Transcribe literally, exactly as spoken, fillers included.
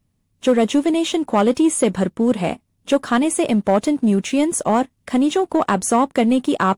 जो rejuvenation qualities से भरपूर है, जो खाने से इंपॉर्टेंट न्यूट्रिएंट्स और खनिजों को एब्जॉर्ब करने की आप